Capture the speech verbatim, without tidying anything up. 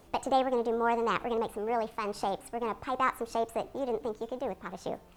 But today we're going to do more than that. We're going to make some really fun shapes. We're going to pipe out some shapes that you didn't think you could do with Papa Shu.